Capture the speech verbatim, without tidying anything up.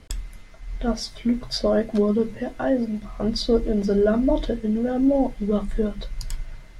Das Flugzeug wurde per Eisenbahn zur Insel La Motte in Vermont überführt.